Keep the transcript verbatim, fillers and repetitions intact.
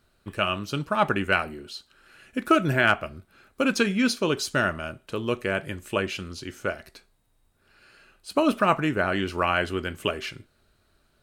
incomes and property values. It couldn't happen, but it's a useful experiment to look at inflation's effect. Suppose property values rise with inflation.